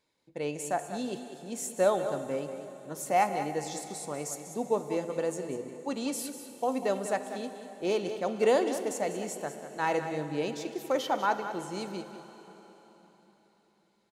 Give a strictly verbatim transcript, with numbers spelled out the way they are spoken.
imprensa e que estão também no cerne ali das discussões do governo brasileiro. Por isso, convidamos aqui ele, que é um grande especialista na área do meio ambiente e que foi chamado, inclusive,